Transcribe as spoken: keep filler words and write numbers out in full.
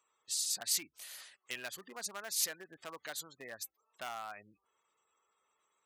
es así. En las últimas semanas se han detectado casos de hasta en